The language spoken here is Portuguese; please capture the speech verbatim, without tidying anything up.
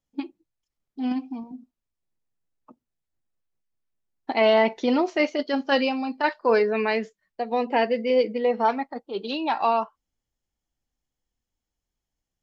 Uhum. É, aqui não sei se adiantaria muita coisa, mas dá vontade de, de levar minha carteirinha, ó.